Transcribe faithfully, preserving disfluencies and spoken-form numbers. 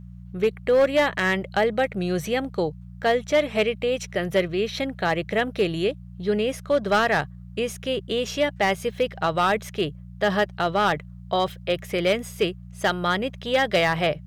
Victoria and Albert museum को culture heritage conservation कार्यक्रम के लिए यूनेस्को द्वारा इसके एशिया पैसिफिक अवार्ड्स के तहत अवार्ड ऑफ एक्सीलेंस से सम्मानित किया गया है।